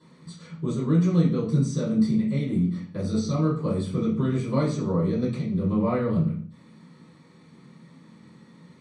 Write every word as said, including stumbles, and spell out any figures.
was originally built in seventeen eighty as a summer place for the British Viceroy in the Kingdom of Ireland.